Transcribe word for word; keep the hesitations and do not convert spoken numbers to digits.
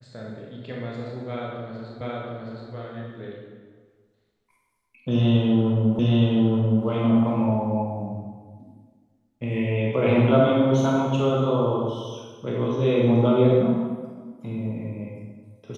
Bastante. ¿Y qué más has jugado? ¿Qué más has jugado? ¿Qué más has jugado en el Play? Eh, bueno, como eh, por ejemplo, a mí me gustan mucho los juegos de mundo abierto. Eh,